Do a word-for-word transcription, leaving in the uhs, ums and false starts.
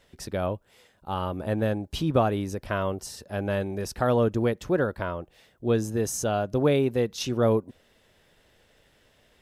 weeks ago. Um, and then Peabody's account, and then this Carlo DeWitt Twitter account was this, uh, the way that she wrote